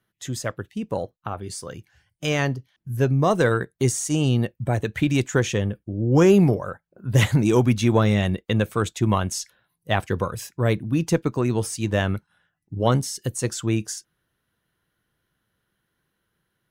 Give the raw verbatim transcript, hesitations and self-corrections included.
two separate people, obviously. And the mother is seen by the pediatrician way more than the O B G Y N in the first two months after birth, right? We typically will see them once at six weeks.